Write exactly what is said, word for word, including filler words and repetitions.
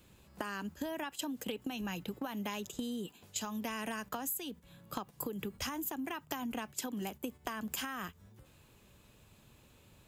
ตามเพื่อรับชมคลิปใหม่ๆทุกวันได้ที่ช่องดารากอสซิปขอบคุณทุกท่านสำหรับการรับชมและติดตามค่ะ